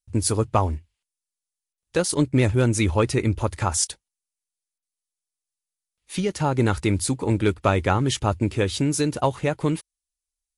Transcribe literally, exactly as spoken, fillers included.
zurückbauen. Das und mehr hören Sie heute im Podcast. Vier Tage nach dem Zugunglück bei Garmisch-Partenkirchen sind auch Herkunft